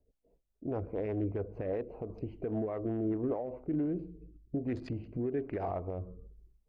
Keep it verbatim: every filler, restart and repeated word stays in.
Nach einiger Zeit hat sich der Morgennebel aufgelöst und die Sicht wurde klarer.